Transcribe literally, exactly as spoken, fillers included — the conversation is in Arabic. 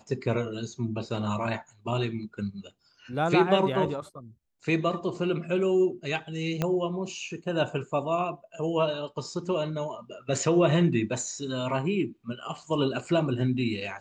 افتكر الاسم بس انا رايح عن بالي ممكن. لا لا عادي عادي اصلا. في برضه فيلم حلو يعني هو مش كذا في الفضاء، هو قصته انه بس هو هندي بس رهيب، من افضل الافلام الهنديه يعني.